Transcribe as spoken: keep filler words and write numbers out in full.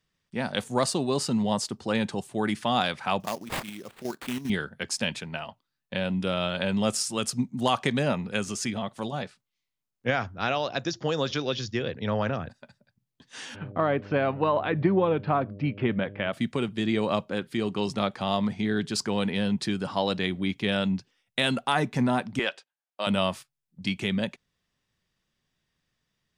Yeah, if Russell Wilson wants to play until forty-five, how about we see a fourteen-year extension now, and uh, and let's let's lock him in as a Seahawk for life. Yeah, I don't. At this point, let's just let's just do it. You know, why not? All right, Sam. Well, I do want to talk D K Metcalf. You put a video up at field goals dot com here, just going into the holiday weekend, and I cannot get enough D K Metcalf.